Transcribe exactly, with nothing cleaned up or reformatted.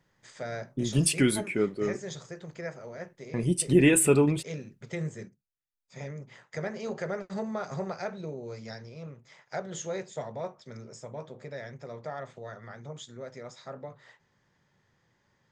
İlginç فشخصيتهم gözüküyordu. تحس ان شخصيتهم كده في اوقات يعني ايه hiç ب- geriye ب- sarılmış. بتقل بتنزل. فاهمني؟ وكمان ايه وكمان هم هم قابلوا يعني ايه قابلوا شويه صعوبات من الاصابات وكده. يعني انت لو تعرف هو ما عندهمش دلوقتي راس حربه